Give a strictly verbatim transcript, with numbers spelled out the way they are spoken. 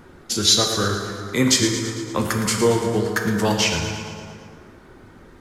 to suffer into uncontrollable convulsion.